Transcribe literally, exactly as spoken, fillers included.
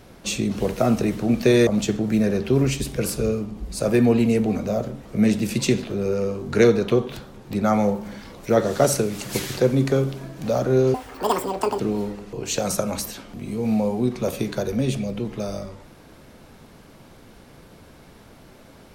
Și important, trei puncte. Am început bine returul și sper să, să avem o linie bună, dar un meci dificil, greu de tot. Dinamo joacă acasă, echipă puternică, dar pentru șansa noastră. Eu mă uit la fiecare meci, mă duc la